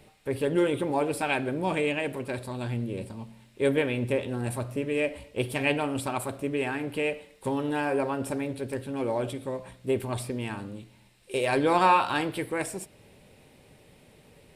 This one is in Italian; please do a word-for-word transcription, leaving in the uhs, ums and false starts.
perché l'unico modo sarebbe morire e poter tornare indietro. E ovviamente non è fattibile e credo non sarà fattibile anche con l'avanzamento tecnologico dei prossimi anni. E allora anche questo